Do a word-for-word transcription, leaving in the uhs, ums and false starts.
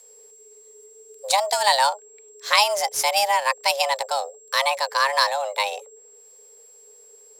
జంతువులలో హైన్స్ శరీర రక్తహీనతకు అనేక కారణాలు ఉంటాయి.